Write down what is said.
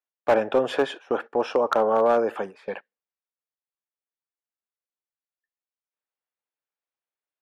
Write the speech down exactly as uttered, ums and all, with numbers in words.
Para entonces su esposo acababa de fallecer.